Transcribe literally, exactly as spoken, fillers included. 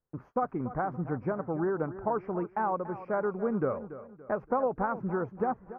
sucking passenger Jennifer Reardon partially out of a shattered window. As fellow passengers death